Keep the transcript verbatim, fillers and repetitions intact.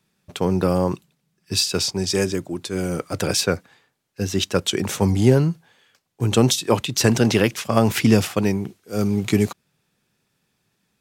Und da ist das eine sehr, sehr gute Adresse, sich da zu informieren. Und sonst auch die Zentren direkt fragen. Viele von den ähm, Gynäkologen